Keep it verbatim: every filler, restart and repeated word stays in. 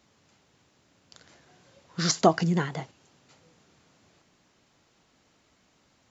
жестоко не надо